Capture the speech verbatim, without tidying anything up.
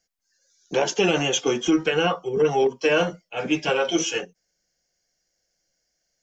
Gaztelaniazko itzulpena hurrengo urtean argitaratu zen.